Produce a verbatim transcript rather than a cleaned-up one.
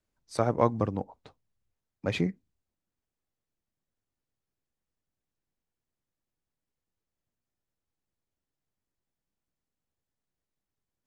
صاحب اكبر نقط. ماشي.